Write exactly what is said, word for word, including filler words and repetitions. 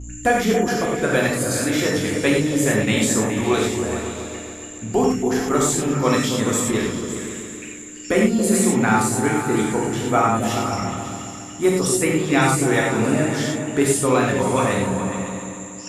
Takže už od tebe nechce slyšet, že peníze nejsou důležité. Buď už prosím konečně dospělý. Peníze jsou nástroj, který používáme všichni. Je to stejný nástroj jako nůž, pistole nebo oheň.